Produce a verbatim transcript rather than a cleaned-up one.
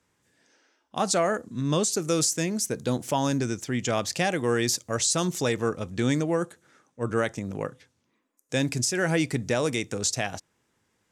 Odds are, most of those things that don't fall into the three jobs categories are some flavor of doing the work or directing the work. Then consider how you could delegate those tasks.